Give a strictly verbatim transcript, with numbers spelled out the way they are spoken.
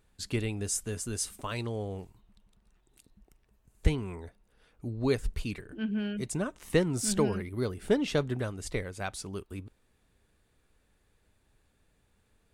is getting this this this final thing with Peter. Mm-hmm. It's not Finn's mm-hmm. story, really. Finn shoved him down the stairs, absolutely.